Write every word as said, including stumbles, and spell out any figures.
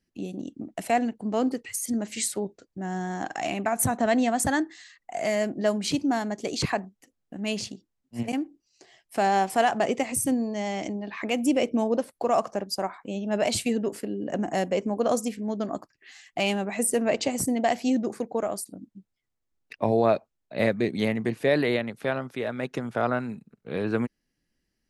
يعني فعلا الكومباوند تحس ان مفيش صوت، ما يعني بعد الساعه تمانية مثلا آه، لو مشيت ما ما تلاقيش حد ماشي، مم. فاهم؟ ف... فلا بقيت احس ان ان الحاجات دي بقت موجوده في القرى اكتر بصراحه، يعني ما بقاش فيه هدوء في ال... ما- بقت موجوده قصدي في المدن اكتر، يعني ما بحس ما بقتش احس ان بقى فيه هدوء في القرى اصلا. هو آه، ب- يعني بالفعل، يعني فعلا في اماكن فعلا، آه، زي ما